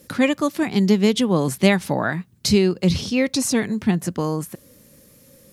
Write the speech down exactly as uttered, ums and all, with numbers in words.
critical for individuals, therefore, to adhere to certain principles